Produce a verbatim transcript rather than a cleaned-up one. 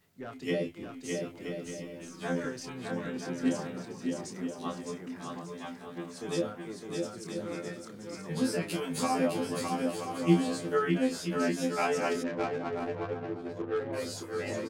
You have to get, you have to get this person is one person is just that Kevin Kyle, he was just very nice, very nice, very nice.